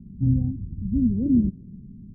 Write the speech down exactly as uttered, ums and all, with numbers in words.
Hayal, Zilli,